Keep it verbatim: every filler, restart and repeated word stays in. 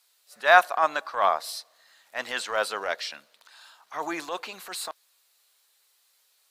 his death on the cross, and his resurrection. Are we looking for something